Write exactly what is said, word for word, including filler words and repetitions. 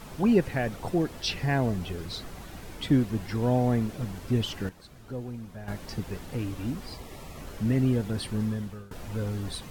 We have had court challenges to the drawing of districts going back to the eighties. Many of us remember those